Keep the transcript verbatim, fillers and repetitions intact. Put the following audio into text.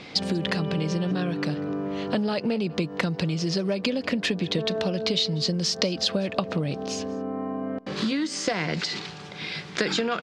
food companies in America, and like many big companies is a regular contributor to politicians in the states where it operates. You said that you're not